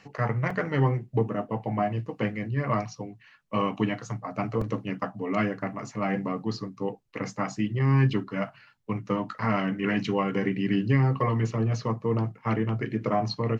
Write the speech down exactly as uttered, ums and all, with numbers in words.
karena kan memang beberapa pemain itu pengennya langsung uh, punya kesempatan tuh untuk nyetak bola ya, karena selain bagus untuk prestasinya juga untuk uh, nilai jual dari dirinya kalau misalnya suatu hari nanti ditransfer